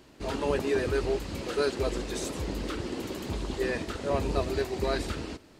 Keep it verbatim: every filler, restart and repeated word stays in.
I'm nowhere near their level, but those guys are just, yeah, they're on another level, guys.